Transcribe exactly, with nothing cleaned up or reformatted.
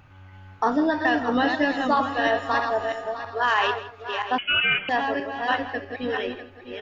Also local commercial software such as Light, the associated with computing.